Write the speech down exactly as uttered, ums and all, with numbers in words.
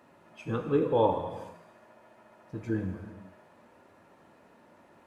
Gently off the dreamer.